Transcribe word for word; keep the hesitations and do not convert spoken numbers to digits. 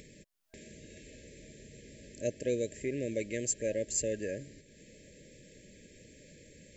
отрывок фильма богемская рапсодия.